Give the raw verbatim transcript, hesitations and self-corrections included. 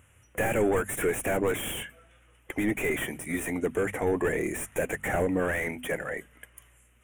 Data works to establish communications using the Berthold rays that the Calamarain generate.